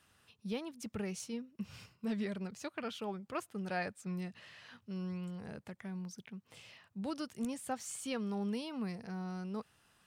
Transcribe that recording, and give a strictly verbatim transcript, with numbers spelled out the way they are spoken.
Я не в депрессии, наверное, все хорошо, просто нравится мне м, такая музыка. Будут не совсем ноунеймы, э, но